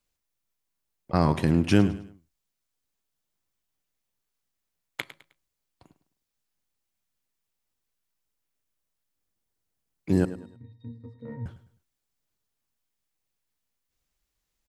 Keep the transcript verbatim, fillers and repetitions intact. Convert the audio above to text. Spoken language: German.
Ah, okay, im Gym. Ja. Richtig, das ist geil.